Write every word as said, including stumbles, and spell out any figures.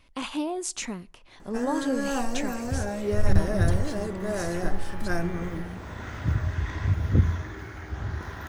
A hare's track. A lot of hare tracks.